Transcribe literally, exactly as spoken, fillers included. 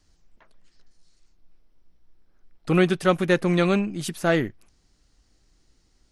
도널드 트럼프 대통령은 이십사일